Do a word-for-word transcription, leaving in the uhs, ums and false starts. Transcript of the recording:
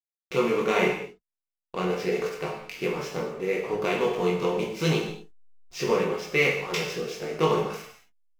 興味深いお話がいくつか聞けましたので、今回もポイントをみっつに絞りましてお話をしたいと思います。